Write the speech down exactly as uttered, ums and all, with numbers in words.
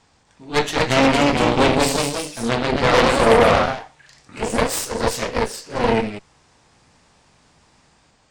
which again, and let me go for, uh, because that's, as I said, it's a